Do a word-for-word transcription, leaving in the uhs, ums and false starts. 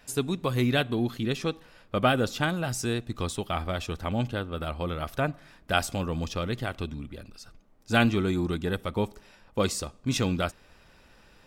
بود با حیرت به او خیره شد و بعد از چند لحظه پیکاسو قهوه‌اش را تمام کرد و در حال رفتن دستمال را مچاله کرد تا دور بیاندازد. زن جلوی او را گرفت و گفت وایسا، میشه اون دست